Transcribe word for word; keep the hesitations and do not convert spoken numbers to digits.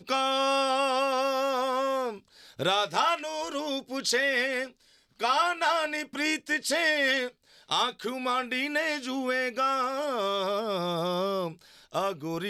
કામ રાધાનું રૂપ છે કાનાની પ્રીત છે આંખ માંડીને જુએ ગામ આ ગોરી